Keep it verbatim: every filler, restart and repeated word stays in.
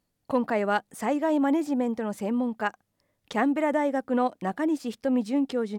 今回は災害マネジメントの専門家、キャンベラ大学の中西瞳准教授